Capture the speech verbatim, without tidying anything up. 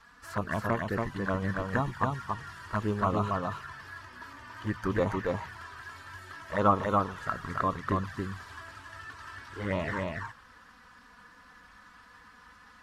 sound effect jadi tinggalnya gampang, tapi malah malah gitu deh, gitu deh. Error error saat recording. Yeah, yeah.